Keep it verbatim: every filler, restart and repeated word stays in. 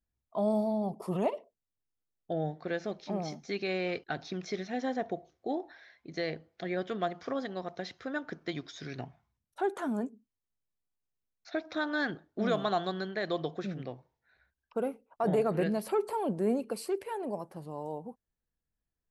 어, 그래? 어, 그래서 어, 김치찌개, 아, 김치를 살살살 볶고, 이제, 아, 얘가 좀 많이 풀어진 것 같다 싶으면 그때 육수를 넣어. 설탕은? 설탕은 우리 응, 엄마는 안 넣는데 넌 넣고 싶으면 응. 넣어. 그래? 아, 어, 내가 그래. 맨날 설탕을 넣으니까 실패하는 것 같아서.